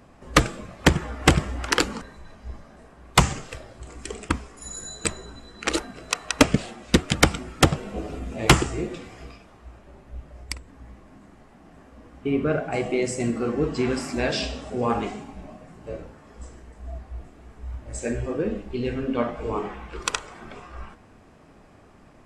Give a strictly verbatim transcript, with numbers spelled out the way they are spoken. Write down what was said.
এবার IP send করব zero slash one এ, send হবে ইলেভেন ডট ওয়ান।